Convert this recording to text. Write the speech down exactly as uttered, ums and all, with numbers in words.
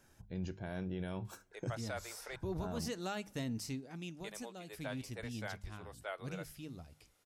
in Japan, you know. Yes. But what was it like then to, I mean, what's it like for you to be in Japan? What do you feel like?